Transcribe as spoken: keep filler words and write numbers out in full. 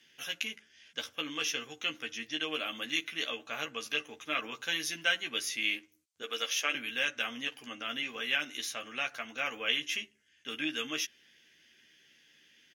کې د خپل مشر حکم په جدي ډول عملي کړي او که هر بزګر کوکنار وکړي زنداني بسي. د بدخشان ولایت د امنیه قومندانۍ ویان احسان الله کمګار وایي چې د دوی د مشر